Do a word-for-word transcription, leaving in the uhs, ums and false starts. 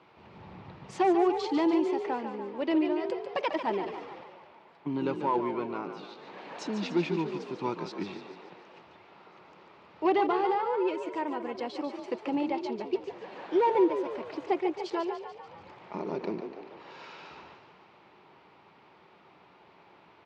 ሰዎች ለምን ይሰክራሉ ወደሚለው ነጥብ በቀጥታ እንለፍ እንለፋው ይበናትሽ ትንሽ በሽሮ ፍትፍቷ ቀስቅሽ ወደ ባህላው የስካር ማብረጃ ሽሮ ፍትፍት ከመሄዳችን በፊት ለምን እንደሰከርክ ልትነግረኝ ትችላለህ? አላውቅም